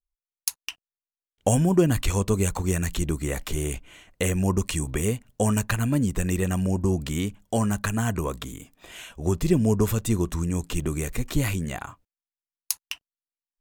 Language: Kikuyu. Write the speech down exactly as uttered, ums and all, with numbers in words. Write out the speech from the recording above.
O mundu ena kihoto gya kugĩa na kindu giake, e mundu kiumbe ona kana manyitanĩire na mundu ũngĩ ona kana andu angĩ. Gũtirĩ mundu ũbatie gũtunywo kindu giake kĩa hinya.